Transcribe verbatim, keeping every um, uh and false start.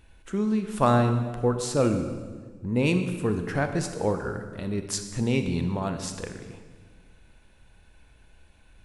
Truly fine Port Salut, named for the Trappist order and its Canadian monastery.